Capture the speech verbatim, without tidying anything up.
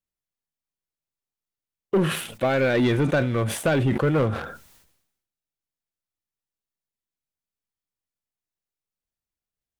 Uf, para, y eso tan nostálgico, ¿no?